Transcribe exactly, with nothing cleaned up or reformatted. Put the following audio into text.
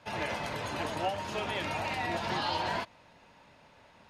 Just waltzing in.